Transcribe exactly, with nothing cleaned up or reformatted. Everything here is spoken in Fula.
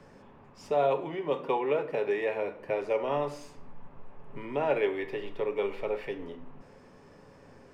sa umima Kaolack kada yaha Casamance ma rewete ci torgal Farafenni